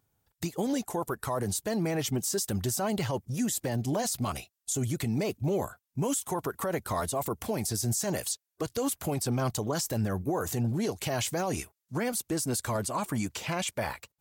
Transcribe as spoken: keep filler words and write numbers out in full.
The only corporate card and spend management system designed to help you spend less money so you can make more. Most corporate credit cards offer points as incentives, but those points amount to less than their worth in real cash value. Ramps Business Cards offer you cash back